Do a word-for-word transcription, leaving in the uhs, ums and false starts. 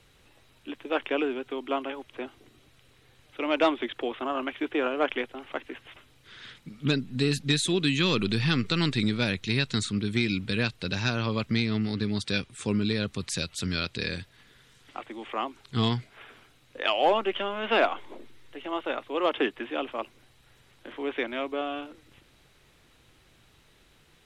lite verkliga livet och blanda ihop det. Så de här dammsugspåsarna, de existerar i verkligheten faktiskt. Men det, det är så du gör då? Du hämtar någonting i verkligheten som du vill berätta. Det här har varit med om och det måste jag formulera på ett sätt som gör att det... Att det går fram? Ja. Ja, det kan man väl säga. Det kan man säga. Så har det varit hittills i alla fall. Vi får väl se när jag börjar